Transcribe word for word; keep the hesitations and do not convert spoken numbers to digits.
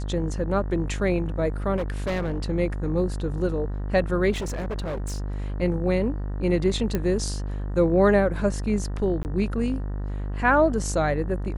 Christians had not been trained by chronic famine to make the most of little, had voracious appetites, and when, in addition to this, the worn-out huskies pulled weakly, Hal decided that the